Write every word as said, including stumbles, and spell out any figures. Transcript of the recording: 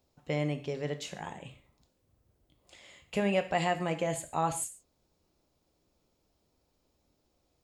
in and give it a try. Coming up, I have my guest Austin